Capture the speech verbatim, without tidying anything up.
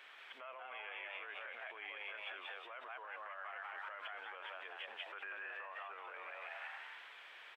not only a very technically intensive laboratory environment for crime scene investigations, but it is also a